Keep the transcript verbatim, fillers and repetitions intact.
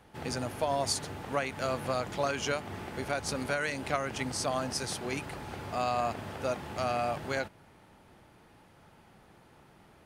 is in a fast rate of uh, closure. We've had some very encouraging signs this week uh, that uh, we're